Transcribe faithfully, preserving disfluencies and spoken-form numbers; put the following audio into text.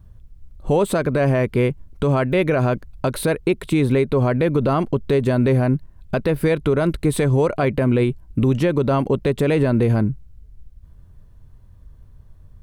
ਹੋ ਸਕਦਾ ਹੈ ਕਿ ਤੁਹਾਡੇ ਗ੍ਰਾਹਕ ਅਕਸਰ ਇੱਕ ਚੀਜ਼ ਲਈ ਤੁਹਾਡੇ ਗੁਦਾਮ ਉੱਤੇ ਜਾਂਦੇ ਹਨ ਅਤੇ ਫਿਰ ਤੁਰੰਤ ਕਿਸੇ ਹੋਰ ਆਈਟਮ ਲਈ ਦੂਜੇ ਗੁਦਾਮ ਉੱਤੇ ਚਲੇ ਜਾਂਦੇ ਹਨ।